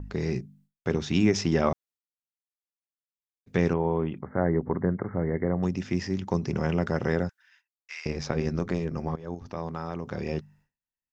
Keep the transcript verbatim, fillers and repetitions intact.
que, pero sigue, sí, ya va. Pero, y- o sea, yo por dentro sabía que era muy difícil continuar en la carrera, eh, sabiendo que no me había gustado nada lo que había hecho.